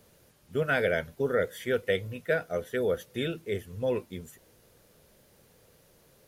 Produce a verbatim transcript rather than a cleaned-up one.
D'una gran correcció tècnica, el seu estil és molt influït per John Cage.